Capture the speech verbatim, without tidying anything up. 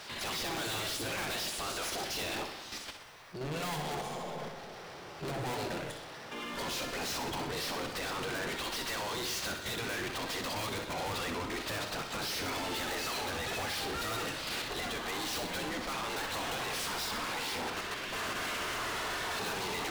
Partiamo dalla spada frontière. Non, non, Bond. En se plaçant d'emblée sur le terrain de la lutte antiterroriste et de la lutte antidrogue, Rodrigo Duterte a su arrondir les angles avec Washington. Les deux pays sont tenus par un accord de défense par région. L'arrivée du